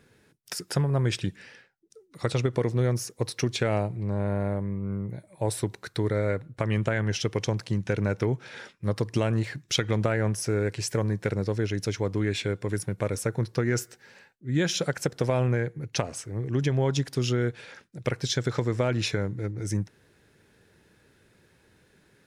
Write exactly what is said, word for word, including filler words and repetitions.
Co mam na myśli? Chociażby porównując odczucia um, osób, które pamiętają jeszcze początki internetu, no to dla nich przeglądając jakieś strony internetowe, jeżeli coś ładuje się powiedzmy parę sekund, to jest jeszcze akceptowalny czas. Ludzie młodzi, którzy praktycznie wychowywali się z internetu,